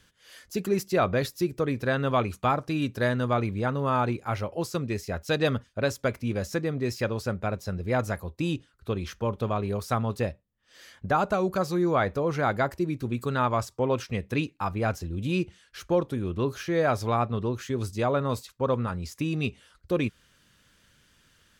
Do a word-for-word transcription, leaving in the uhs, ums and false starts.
Cyklisti a bežci, ktorí trénovali v partii, trénovali v januári až o osemdesiatsedem, respektíve sedemdesiatosem percent viac ako tí, ktorí športovali o samote. Dáta ukazujú aj to, že ak aktivitu vykonáva spoločne tri a viac ľudí, športujú dlhšie a zvládnu dlhšiu vzdialenosť v porovnaní s tými, ktorí